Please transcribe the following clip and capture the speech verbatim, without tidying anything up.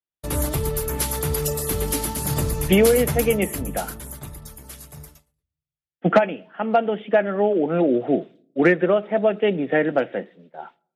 비오에이 세계뉴스입니다. 북한이 한반도 시간으로 오늘 오후 올해 들어 세 번째 미사일을 발사했습니다.